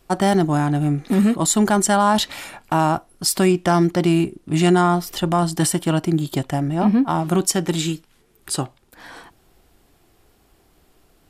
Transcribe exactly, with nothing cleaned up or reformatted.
nebo já nevím, mm-hmm. osm kancelář a stojí tam tedy žena třeba s desetiletým dítětem, jo? Mm-hmm. A v ruce drží co?